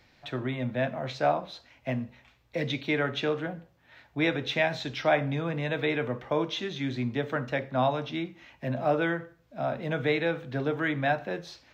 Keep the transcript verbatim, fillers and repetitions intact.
to reinvent ourselves and educate our children. We have a chance to try new and innovative approaches using different technology and other uh, innovative delivery methods